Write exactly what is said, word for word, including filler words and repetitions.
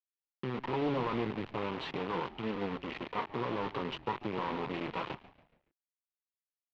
Inclou un element diferenciador i identificable en el transport i la mobilitat.